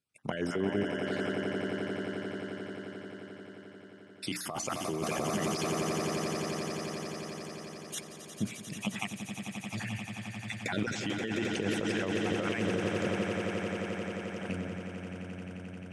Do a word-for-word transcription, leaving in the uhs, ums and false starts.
Mas eu... que faça tudo. Cada filho ele quer fazer algo melhor ainda.